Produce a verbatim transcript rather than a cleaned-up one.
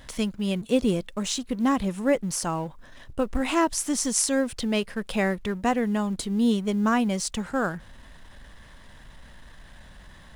think me an idiot, or she could not have written so, but perhaps this has served to make her character better known to me than mine is to her.